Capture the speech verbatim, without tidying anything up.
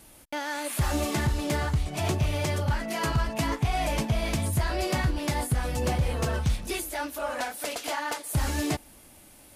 For Africa.